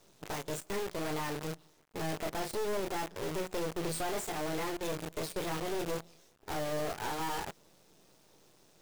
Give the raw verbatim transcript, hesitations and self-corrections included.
पाकिस्तान के वलाल दे कतासू दा दلته یو پولیس والا سره ولاړ دی د تصویر راغلی دی او هغه